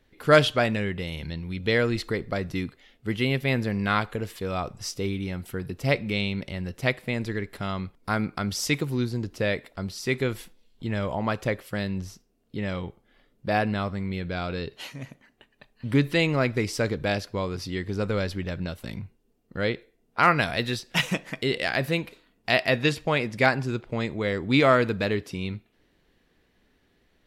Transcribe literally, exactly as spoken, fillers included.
crushed by Notre Dame, and we barely scraped by Duke. Virginia fans are not going to fill out the stadium for the Tech game, and the Tech fans are going to come. I'm I'm sick of losing to Tech. I'm sick of, you know, all my Tech friends, you know, bad-mouthing me about it. Good thing, like, they suck at basketball this year, because otherwise we'd have nothing, right? I don't know. I just, it, I think at, at this point, it's gotten to the point where we are the better team.